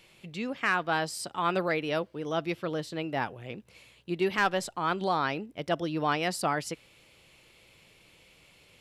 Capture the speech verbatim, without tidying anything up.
You do have us on the radio. We love you for listening that way. You do have us online at W I S R.